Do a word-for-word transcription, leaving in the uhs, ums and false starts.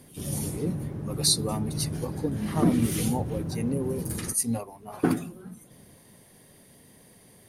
igihe bagasobanukirwa ko nta murimo wagenewe igitsina runaka